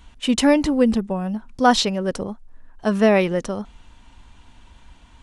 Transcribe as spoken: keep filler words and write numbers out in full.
She turned to Winterbourne, blushing a little, a very little.